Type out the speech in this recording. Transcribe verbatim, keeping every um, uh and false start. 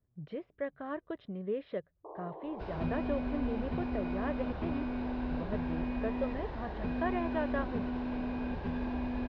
जिस प्रकार कुछ निवेशक काफी ज्यादा जोखिम लेने को तैयार रहते हैं, वह देखकर तो मैं भौंचक्का रह जाता हूँ।